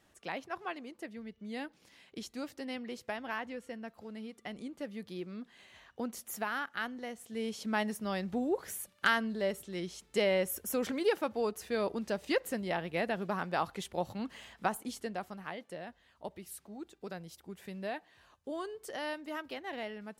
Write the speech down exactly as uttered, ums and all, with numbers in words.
Gleich nochmal im Interview mit mir. Ich durfte nämlich beim Radiosender Krone Hit ein Interview geben und zwar anlässlich meines neuen Buchs, anlässlich des Social-Media-Verbots für unter vierzehnjährige. Darüber haben wir auch gesprochen, was ich denn davon halte, ob ich es gut oder nicht gut finde. Und äh, wir haben generell,